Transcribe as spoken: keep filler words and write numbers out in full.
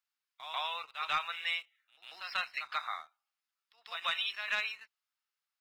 और खुदावन ने मूसा से कहा, तू बनी इस्राएल